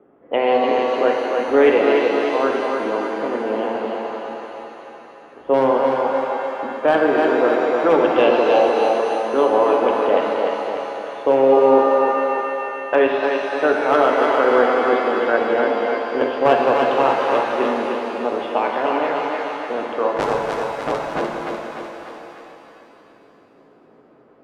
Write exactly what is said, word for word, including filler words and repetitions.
And it's like a great hard feel coming in. So the battery was real dead, real long, it went dead. So I just started turning on it, started right first and try again, and it's flattened off the top, so I was getting another stock down there, and throw it.